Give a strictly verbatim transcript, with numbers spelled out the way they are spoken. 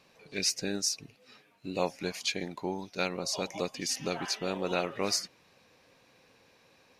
استنسلاو لفچنکو در وسط، لاتیسلا ویتمن و در راست